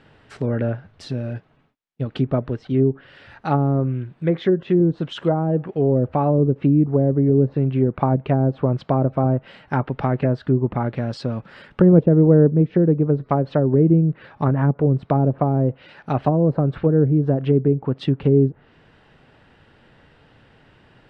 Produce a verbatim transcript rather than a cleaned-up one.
Florida to, you know, keep up with you. Um, make sure to subscribe or follow the feed wherever you're listening to your podcasts. We're on Spotify, Apple Podcasts, Google Podcasts, so pretty much everywhere. Make sure to give us a five-star rating on Apple and Spotify. Uh, follow us on Twitter. He's at J Bink with two Ks.